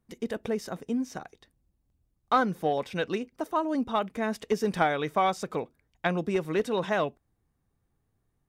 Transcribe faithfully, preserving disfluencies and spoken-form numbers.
it a place of insight. Unfortunately, the following podcast is entirely farcical and will be of little help